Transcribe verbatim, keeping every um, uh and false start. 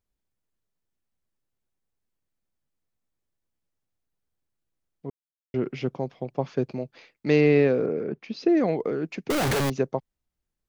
Je, je comprends parfaitement. Mais euh, tu sais, on- euh, tu peux organiser parfois.